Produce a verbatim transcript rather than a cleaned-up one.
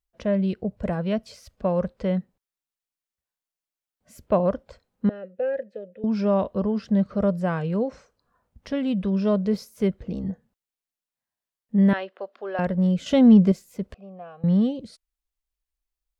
zaczęli uprawiać sporty. Sport ma bardzo dużo różnych rodzajów, czyli dużo dyscyplin. Najpopularniejszymi dyscyplinami